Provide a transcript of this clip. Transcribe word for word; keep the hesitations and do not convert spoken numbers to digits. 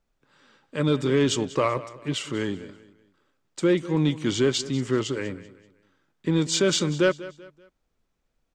En het resultaat is vrede. twee Kronieken zestien vers één. In het zesendertigste